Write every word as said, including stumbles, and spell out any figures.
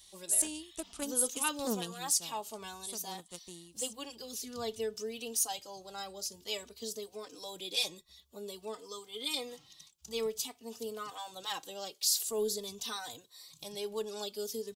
over there. See, the prince the, the problem with my last cow from Alan is that the they wouldn't go through, like, their breeding cycle when I wasn't there because they weren't loaded in. When they weren't loaded in, they were technically not on the map. They were, like, frozen in time, and they wouldn't, like, go through the